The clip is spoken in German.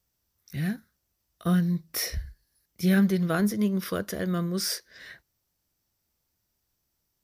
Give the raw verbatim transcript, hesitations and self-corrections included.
Ja? Und die haben den wahnsinnigen Vorteil, man muss